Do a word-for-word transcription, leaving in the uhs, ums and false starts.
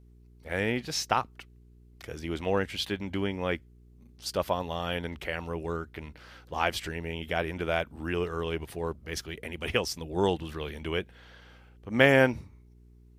And he just stopped because he was more interested in doing like stuff online and camera work and live streaming. He got into that really early before basically anybody else in the world was really into it. But man,